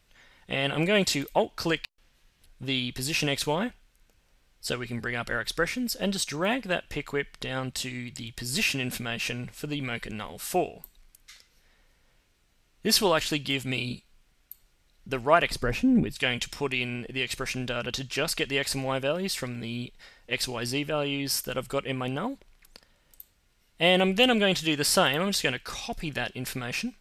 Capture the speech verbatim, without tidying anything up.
And I'm going to alt-click the position X Y so we can bring up our expressions and just drag that pick whip down to the position information for the Mocha null four. This will actually give me the right expression. It's going to put in the expression data to just get the X and Y values from the X Y Z values that I've got in my null. And I'm, then I'm going to do the same. I'm just going to copy that information